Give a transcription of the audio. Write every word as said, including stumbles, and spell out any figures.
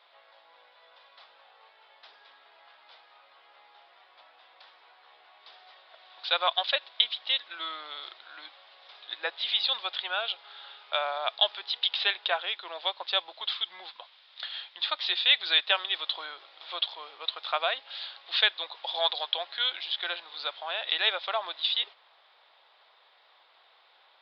Donc ça va en fait éviter le, le, la division de votre image euh, en petits pixels carrés que l'on voit quand il y a beaucoup de flou de mouvement. Une fois que c'est fait, que vous avez terminé votre, votre, votre travail, vous faites donc rendre en tant que, jusque là je ne vous apprends rien, et là il va falloir modifier